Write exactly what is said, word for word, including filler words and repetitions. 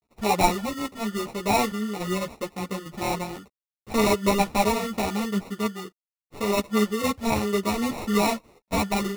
پدرهای تهیه شده از این لایه استفاده میکردند. شاید بالاخره آن زمان رسیده بود. شاید حضور پرندگان سیاه اولین